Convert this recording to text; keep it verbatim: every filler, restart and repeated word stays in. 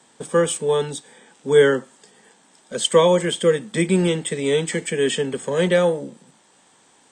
The first ones where astrologers started digging into the ancient tradition to find out